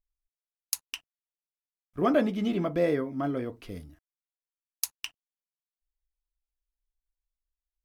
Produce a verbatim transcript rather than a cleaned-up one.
Rwanda nigi nyiri mabeyo maloyo Kenya.